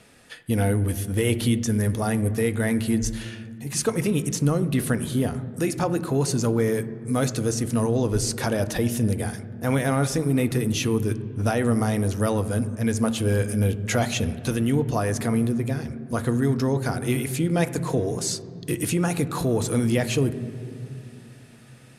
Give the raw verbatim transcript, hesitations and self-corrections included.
you know, with their kids and then playing with their grandkids. It just got me thinking, it's no different here. These public courses are where most of us, if not all of us, cut our teeth in the game. And, we, and I just think we need to ensure that they remain as relevant and as much of a, an attraction to the newer players coming into the game, like a real draw card. If you make the course, if you make a course, and the actual